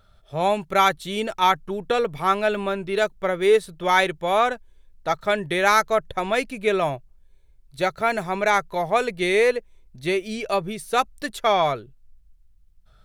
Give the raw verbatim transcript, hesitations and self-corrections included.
हम प्राचीन आ टूटल भाङ्गल मन्दिरक प्रवेश द्वारि पर तखन डेरा कऽ ठमकि गेलहुँ जखन हमरा कहल गेल जे ई अभिशप्त छल।